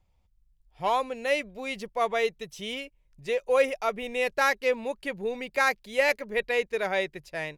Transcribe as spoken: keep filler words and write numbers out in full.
हम नहि बूझि पबैत छी जे ओहि अभिनेताकेँ मुख्य भूमिका किएक भेटैत रहैत छनि।